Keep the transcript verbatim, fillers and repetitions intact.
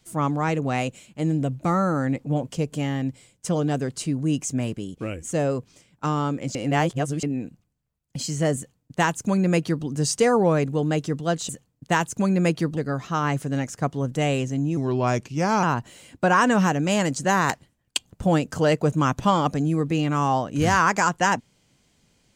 from right away, and then the burn won't kick in till another two weeks maybe. Right. So, um, and she, and that, she says that's going to make your the steroid will make your blood sugar. That's going to make your blood sugar high for the next couple of days. And you were like, yeah, but I know how to manage that. Point click with my pump, and you were being all, yeah, I got that.